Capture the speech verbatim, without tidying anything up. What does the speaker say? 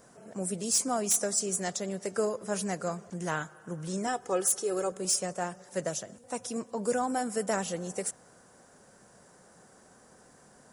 Mówiliśmy o istocie i znaczeniu tego ważnego dla Lublina, Polski, Europy i świata wydarzenia. Takim ogromem wydarzeń i tych